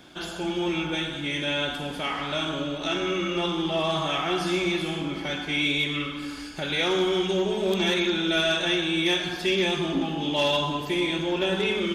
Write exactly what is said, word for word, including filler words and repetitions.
جاءتكم البينات فاعلموا أن الله عزيز حكيم هل ينظرون إلا أن يأتيهم الله في ظلل